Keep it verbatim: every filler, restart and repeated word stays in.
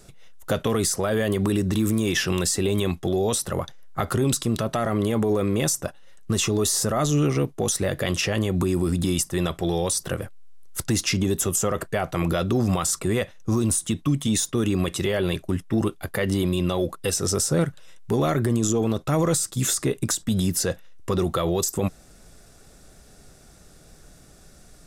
в которой славяне были древнейшим населением полуострова, а крымским татарам не было места, началось сразу же после окончания боевых действий на полуострове. В тысяча девятьсот сорок пятом году в Москве в Институте истории материальной культуры Академии наук СССР была организована Тавро-Скифская экспедиция под руководством